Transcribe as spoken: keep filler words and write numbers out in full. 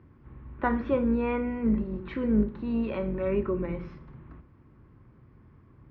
Tham Sien Yen Lee Choon Kee and Mary Gomes